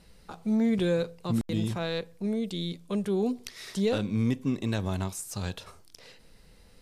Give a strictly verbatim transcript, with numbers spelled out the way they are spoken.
Müde, auf Müdi. jeden Fall. Müdi. Und du? Dir? Äh, mitten in der Weihnachtszeit.